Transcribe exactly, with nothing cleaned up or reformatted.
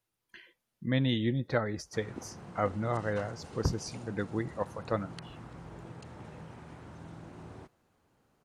Many unitary states have no areas possessing a degree of autonomy.